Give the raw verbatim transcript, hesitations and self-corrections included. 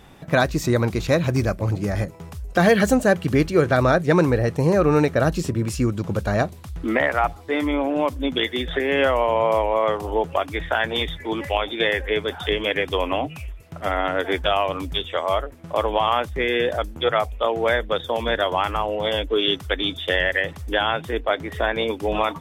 कराची से यमन के शहर हदीदा पहुंच गया है। ताहिर हसन साहब की बेटी और दामाद यमन में रहते हैं और उन्होंने कराची से बीबीसी उर्दू को बताया, मैं राब्ते में हूँ अपनी बेटी से और वो पाकिस्तानी स्कूल पहुँच गए थे बच्चे मेरे दोनों, रिदा और उनके शौहर, और वहाँ से अब जो राब्ता हुआ है बसों में रवाना हुए हैं। कोई एक करीब शहर है जहाँ से पाकिस्तानी हुकूमत